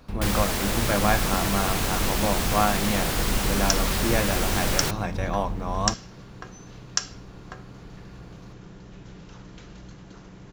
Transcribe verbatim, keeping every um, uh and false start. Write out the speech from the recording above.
วันก่อนฉันเพิ่งไปไหว้พระมาพระเขาบอกว่าเนี่ยเวลาเราเครียดอะเราหายใจเข้าหายใจออกเนาะ